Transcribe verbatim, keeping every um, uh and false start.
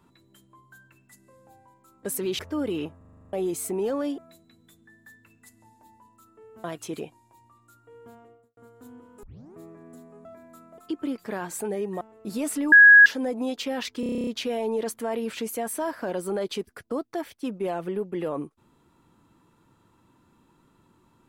Посвящение Виктории, моей смелой матери и прекрасной матери. Если у на дне чашки чая не растворившийся сахар, значит, кто-то в тебя влюблен.